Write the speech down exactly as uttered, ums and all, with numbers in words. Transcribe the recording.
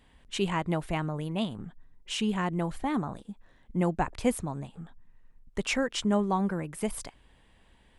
She had no family name. She had no family, no baptismal name. The church no longer existed.